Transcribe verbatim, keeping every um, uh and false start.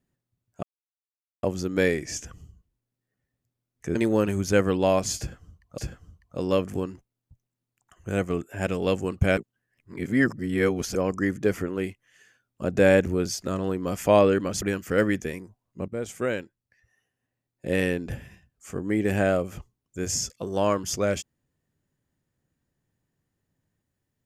I was amazed. Because anyone who's ever lost a loved one, ever had a loved one pass, if you're yeah, we'll all grieve differently. My dad was not only my father, my son for everything, my best friend. And for me to have this alarm slash